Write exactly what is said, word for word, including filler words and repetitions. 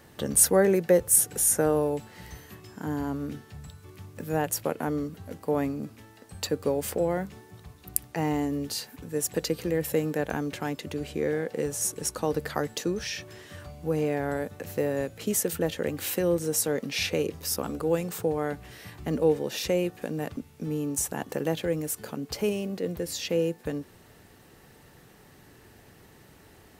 and swirly bits, so um, that's what I'm going to go for. And this particular thing that I'm trying to do here is, is called a cartouche, where the piece of lettering fills a certain shape. So I'm going for an oval shape, and that means that the lettering is contained in this shape. And